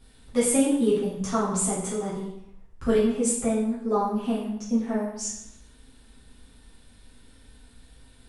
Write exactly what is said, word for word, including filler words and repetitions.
The same evening Tom said to Letty, putting his thin, long hand in hers,